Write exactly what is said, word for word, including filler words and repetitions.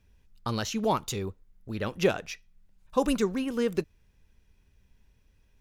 Unless you want to, we don't judge. Hoping to relive the